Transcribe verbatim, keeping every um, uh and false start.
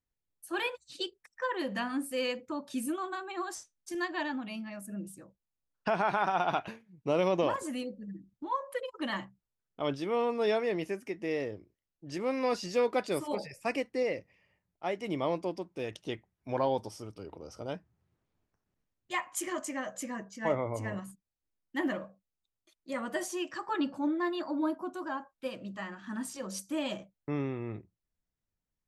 それに引っかかる男性と傷の舐めをしながらの恋愛をするんですよ。ははははなるほど。マジでよくない。本当によくない。あ、まあ自分の闇を見せつけて、自分の市場価値を少しそう。下げて、相手にマウントを取ってきてもらおうとするということですかね。いや、違う違う違う違はいはいうはいはい。違います。なんだろう。いや、私、過去にこんなに重いことがあって、みたいな話をして、うんうん。